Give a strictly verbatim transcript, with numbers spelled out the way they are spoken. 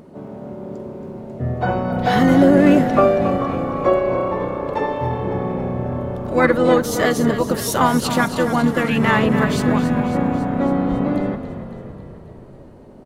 Hallelujah. The word of the Lord says in the book of Psalms, chapter one thirty-nine, verse one.